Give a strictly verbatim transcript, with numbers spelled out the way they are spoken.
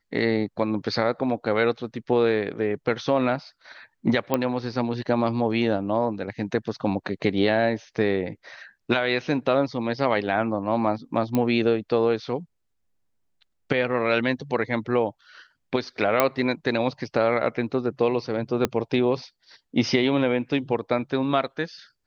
eh, cuando empezaba como que a ver otro tipo de, de personas, ya poníamos esa música más movida, ¿no? Donde la gente pues como que quería, este, la veía sentada en su mesa bailando, ¿no? Más, más movido y todo eso. Pero realmente, por ejemplo, pues claro, tiene- tenemos que estar atentos de todos los eventos deportivos y si hay un evento importante un martes,